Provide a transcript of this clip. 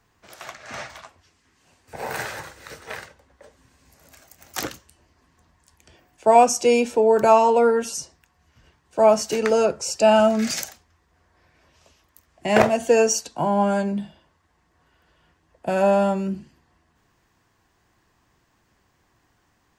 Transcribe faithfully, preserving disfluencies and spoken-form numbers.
Frosty, four dollars. Frosty Look stones. Amethyst on um,